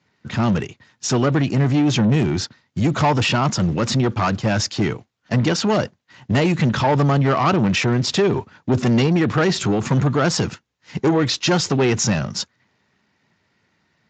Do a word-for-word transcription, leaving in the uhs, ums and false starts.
comedy, celebrity interviews, or news, you call the shots on what's in your podcast queue. And guess what? Now you can call them on your auto insurance too with the Name Your Price tool from Progressive. It works just the way it sounds.